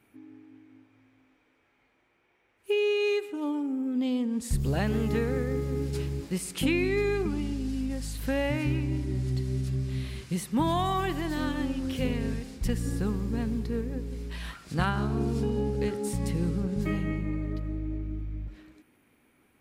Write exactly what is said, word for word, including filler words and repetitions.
Even in splendor, this curious fate is more than I care to surrender. Now it's too late.